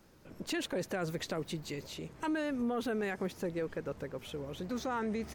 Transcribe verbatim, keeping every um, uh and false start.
Ciężko jest teraz wykształcić dzieci, a my możemy jakąś cegiełkę do tego przyłożyć. Dużo ambicji.